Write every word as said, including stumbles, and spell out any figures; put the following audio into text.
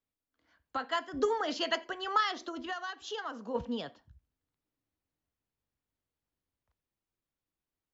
Пока ты думаешь, я так понимаю, что у тебя вообще мозгов нет.